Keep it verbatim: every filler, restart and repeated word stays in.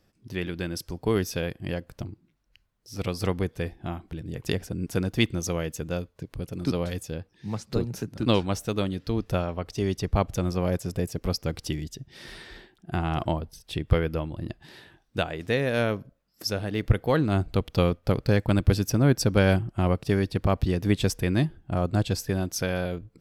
дві людини спілкуються, як там зробити, а, блін, як це, як це, це не твіт називається, да? Типу, це називається... В Mastodon це тут. Ну, в Mastodon тут, а в ActivityPub це називається, здається, просто Activity. А, от, чи повідомлення. Да, ідея взагалі прикольна, тобто, то, то як вони позиціонують себе, в ActivityPub є дві частини. Одна частина – це